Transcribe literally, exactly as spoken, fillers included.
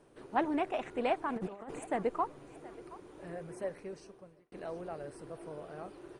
وهل هناك اختلاف عن الدورات السابقة؟ مساء الخير، شكرا لك الأول على الاستضافة الرائعة.